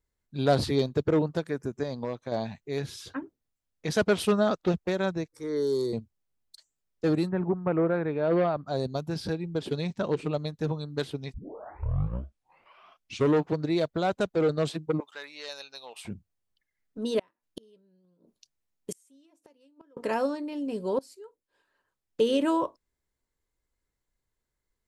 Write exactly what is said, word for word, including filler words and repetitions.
La siguiente pregunta que te tengo acá es, Ah, ¿esa persona tú esperas de que te brinde algún valor agregado a- además de ser inversionista o solamente es un inversionista? Solo pondría plata, pero no se involucraría en el negocio. mira, em, sí estaría involucrado en el negocio, pero